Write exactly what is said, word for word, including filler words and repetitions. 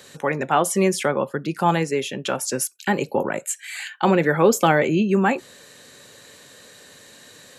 supporting the Palestinian struggle for decolonization, justice, and equal rights. I'm one of your hosts, Lara E. You might